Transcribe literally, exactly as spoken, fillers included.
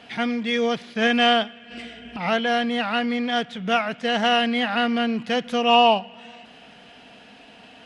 الحمد والثناء على نعم أتبعتها نعما تترى